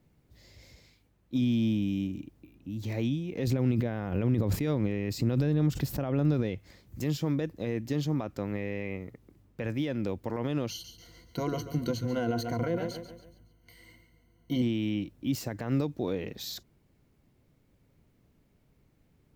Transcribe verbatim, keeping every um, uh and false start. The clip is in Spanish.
Y, y ahí es la única, la única opción. Eh, si no, tendríamos que estar hablando de Jenson, Bet, eh, Jenson Button eh, perdiendo por lo menos todos los puntos en una de las carreras y, y sacando pues